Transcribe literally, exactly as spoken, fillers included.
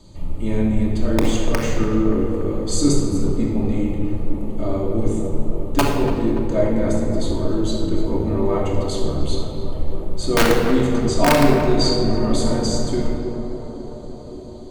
and the entire structure of uh, systems that people need uh, with difficult diagnostic disorders and difficult neurologic disorders. So we've consolidated this in the Neuroscience Institute